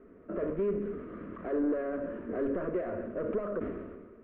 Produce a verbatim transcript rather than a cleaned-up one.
تجديد التهدئة، إطلاق